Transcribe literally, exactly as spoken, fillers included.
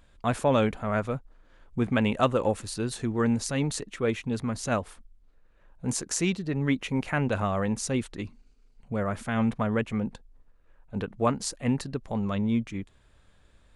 I followed, however, with many other officers who were in the same situation as myself, and succeeded in reaching Kandahar in safety, where I found my regiment, and at once entered upon my new duty.